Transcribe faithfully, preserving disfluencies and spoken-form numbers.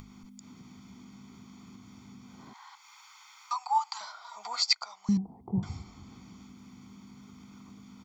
Погода в Усть-Камынске.